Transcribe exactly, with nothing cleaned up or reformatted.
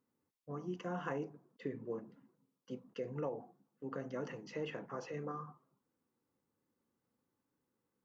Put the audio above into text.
我依家喺屯門蝶景路，附近有停車場泊車嗎